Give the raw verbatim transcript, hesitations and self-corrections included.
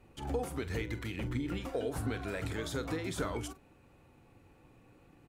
Of met hete piripiri of met lekkere satésaus.